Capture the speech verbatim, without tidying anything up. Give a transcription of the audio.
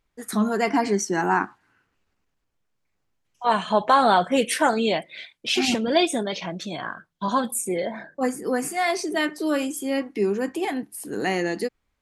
从头再开始学了。哇，好棒啊！可以创业，是什么类型的产品啊？好好奇。我我现在是在做一些，比如说电子类的，就